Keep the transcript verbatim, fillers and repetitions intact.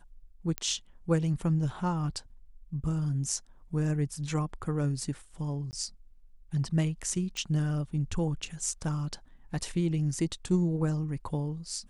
which, welling from the heart, burns where its drop corrosive falls, and makes each nerve in torture start at feelings it too well recalls.